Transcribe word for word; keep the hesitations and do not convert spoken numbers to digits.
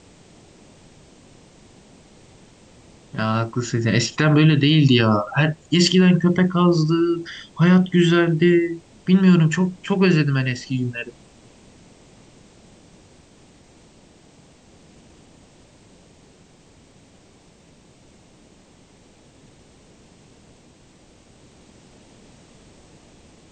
Ya haklısın sen. Eskiden böyle değildi ya. Her, eskiden köpek azdı. Hayat güzeldi. Bilmiyorum, çok çok özledim ben eski günleri.